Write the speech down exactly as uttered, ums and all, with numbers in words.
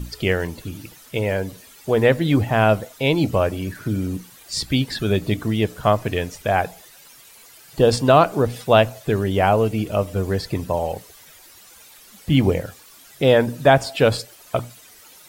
It's guaranteed. And whenever you have anybody who speaks with a degree of confidence that does not reflect the reality of the risk involved, beware. And that's just a